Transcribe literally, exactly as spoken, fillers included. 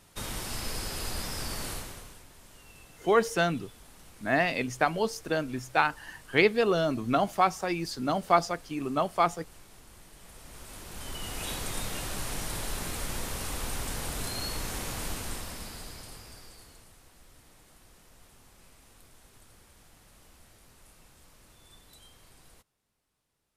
forçando, né? Ele está mostrando, ele está revelando, não faça isso, não faça aquilo, não faça aquilo.